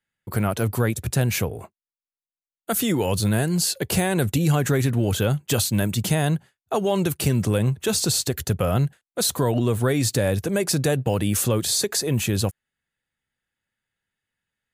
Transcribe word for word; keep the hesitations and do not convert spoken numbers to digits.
Coconut of great potential. A few odds and ends, a can of dehydrated water, just an empty can, a wand of kindling, just a stick to burn, a scroll of raised dead that makes a dead body float six inches off